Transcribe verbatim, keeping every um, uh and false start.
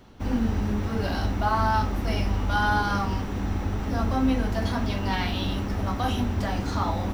เบื่อบ้างเซ็งบ้างแล้วก็ไม่รู้จะทำยังไงคือเราก็เห็นใจเขา